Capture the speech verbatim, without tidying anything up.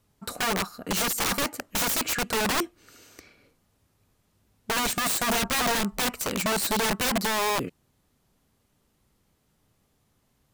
trop avoir. Je sais, en fait, je sais que je suis tombée, mais je me souviens pas de l'impact, je me souviens pas de...